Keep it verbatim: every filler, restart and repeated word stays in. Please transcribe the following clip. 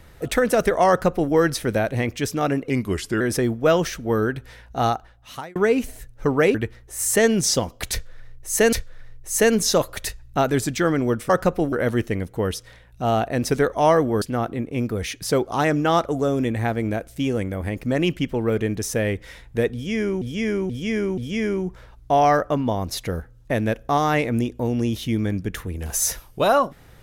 It turns out there are a couple words for that, Hank, just not in English. There is a Welsh word, uh, hiraeth, hiraeth, sensocht, sen, sensocht. Uh, there's a German word for a couple for everything, of course. Uh, and so there are words not in English. So I am not alone in having that feeling, though, Hank. Many people wrote in to say that you, you, you, you are a monster, and that I am the only human between us. Well,